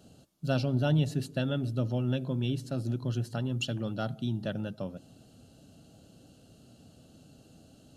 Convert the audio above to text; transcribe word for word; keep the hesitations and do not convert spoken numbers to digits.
Zarządzanie systemem z dowolnego miejsca z wykorzystaniem przeglądarki internetowej.